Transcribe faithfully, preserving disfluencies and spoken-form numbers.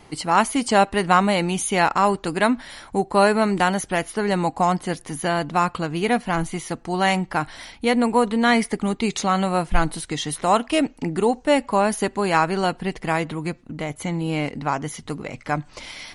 Vasić, a pred vama je emisija Autogram u kojoj vam danas predstavljamo koncert za dva klavira Francisa Poulenca, jednog od najistaknutijih članova francuske šestorke, grupe koja se pojavila pred kraj druge decenije dvadesetog veka.